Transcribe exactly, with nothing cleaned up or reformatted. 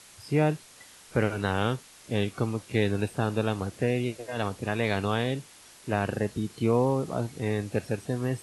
social, pero nada, él como que no le está dando la materia, la materia le ganó a él, la repitió en tercer semestre